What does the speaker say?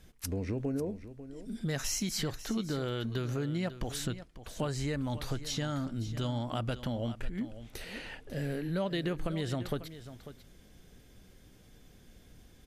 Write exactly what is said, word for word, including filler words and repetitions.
Bonjour Bruno. Merci surtout de, de venir pour ce troisième entretien dans À bâton rompu. Euh, lors des deux premiers entretiens,